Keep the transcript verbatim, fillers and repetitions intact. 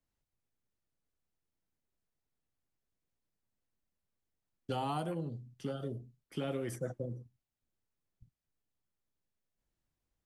Claro, claro, claro, exacto.